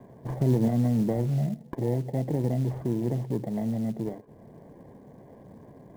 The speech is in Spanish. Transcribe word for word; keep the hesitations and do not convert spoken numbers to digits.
Salomón en Varna creó cuatro grandes figuras de tamaño natural.